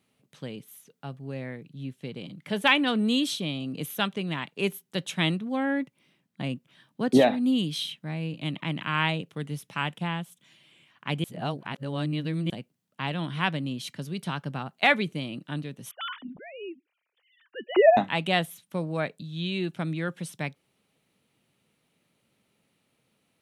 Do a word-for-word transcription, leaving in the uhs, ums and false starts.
place of where you fit in? Because I know niching is something that it's the trend word. Like, what's yeah. your niche, right? And and I, for this podcast, I did, oh, I the one other like, I don't have a niche because we talk about everything under the sun. Yeah. I guess for what you, from your perspective,